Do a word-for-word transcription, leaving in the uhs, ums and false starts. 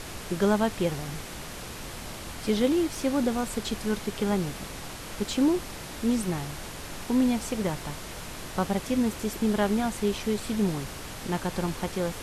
Глава первая. Тяжелее всего давался четвертый километр. Почему? Не знаю. У меня всегда так. По противности с ним равнялся еще и седьмой, на котором хотелось